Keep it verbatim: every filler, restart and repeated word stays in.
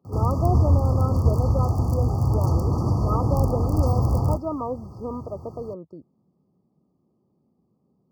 नागाजनानां जनजातीयनृत्यानि नागाजनीय सहजमौग्ध्यं प्रकटयन्ति।